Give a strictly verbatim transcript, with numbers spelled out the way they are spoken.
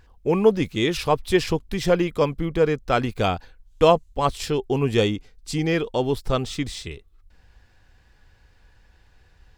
অন্যদিকে সবচেয়ে শক্তিশালী কম্পিউটারের তালিকা টপ পাঁচশো অনুযায়ী চীনের অবস্থান শীর্ষে